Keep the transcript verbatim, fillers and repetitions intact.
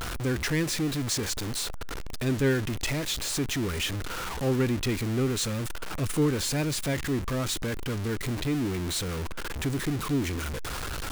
their transient existence, and their detached situation, already taken notice of, afford a satisfactory prospect of their continuing so, to the conclusion of it.